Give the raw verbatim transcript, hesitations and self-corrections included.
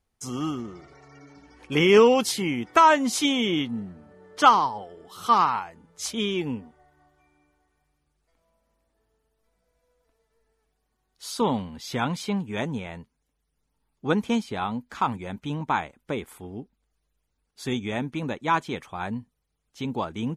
子留取丹心照汗青。宋祥兴元年，文天祥抗元兵败被俘，随援兵的押解船经过临